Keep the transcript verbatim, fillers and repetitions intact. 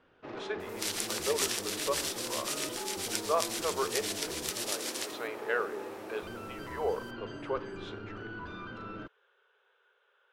The city, I noticed with some surprise, does not cover anything like the same area as New York of the twentieth century.